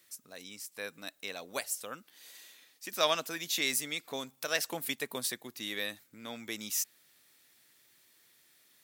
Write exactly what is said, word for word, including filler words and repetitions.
la Eastern e la Western, si trovano tredicesimi con tre sconfitte consecutive, non benissimo.